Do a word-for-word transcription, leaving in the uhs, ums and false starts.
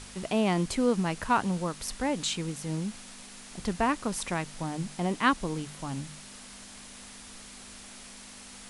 "And two of my cotton warp spreads," she resumed. "A tobacco stripe one and an apple leaf one."